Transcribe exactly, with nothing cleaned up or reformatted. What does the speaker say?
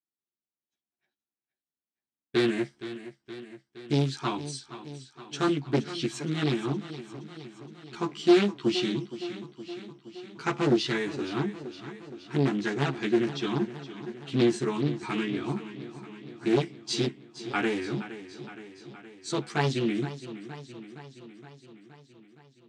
네네. 천구백이십삼 년에요. 터키의 도시 카파도시아에서요. 한 남자가 발견했죠. 비밀스러운 방을요. 그의 집 아래에요. Surprisingly.